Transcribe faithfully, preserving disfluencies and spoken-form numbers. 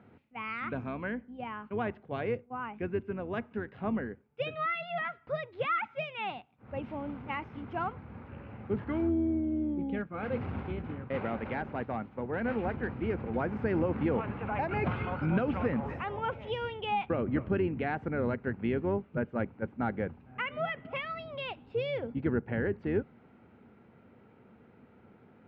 Fast? The Hummer? Yeah. You know why it's quiet? Why? Because it's an electric Hummer. Then why do you have to put gas in it? Wait for him to pass you, chum. Let's go! Be careful, I think it's kids here. Hey, bro, the gas light's on, but we're in an electric vehicle. Why does it say low fuel? That makes no sense. I'm refueling it. Bro, you're putting gas in an electric vehicle? That's like, that's not good. I'm repairing it, too. You can repair it, too?